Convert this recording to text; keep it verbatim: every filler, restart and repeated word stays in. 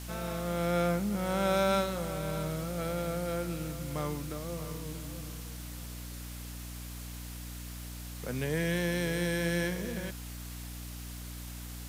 المولى بني